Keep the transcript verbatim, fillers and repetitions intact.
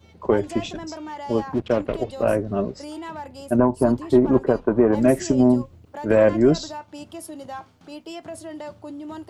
coefficient which are the orthogonals. And then we can take, look at the very maximum values.